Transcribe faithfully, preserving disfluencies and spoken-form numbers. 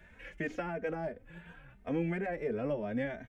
พิซซ่าก็ได้เอามึงไม่ได้เอ็ดแล้วหรอวะเนี่ย